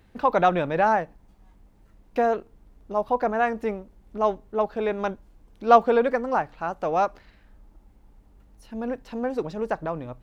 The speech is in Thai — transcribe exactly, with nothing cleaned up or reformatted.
เข้ากับดาวเหนือไม่ได้แกเราเข้ากันไม่ได้จริงๆเราเราเคยเรียนมันเราเคยเรียนด้วยกันตั้งหลายคลาสแต่ว่าฉันไม่ฉันไม่รู้สึกว่าฉันรู้จักดาวเหนือ